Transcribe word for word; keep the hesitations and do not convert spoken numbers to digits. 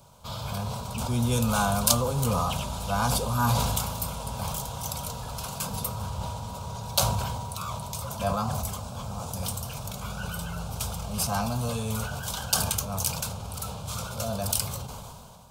Tuy nhiên là có lỗi nửa giá triệu hai. Đẹp lắm. Ánh sáng nó hơi rất là đẹp.